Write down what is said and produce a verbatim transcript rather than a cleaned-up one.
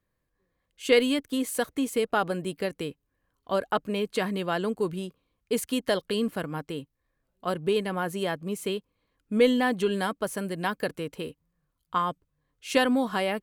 شریعت کی سختی سے پابندی کرتے اور اپنے چاہنے والوں کو بھی اس کی تلقین فرماتے اور بے نمازی آدمی سے ملنا جلنا پسند نہ کرتے تھے آپ شرم و حیا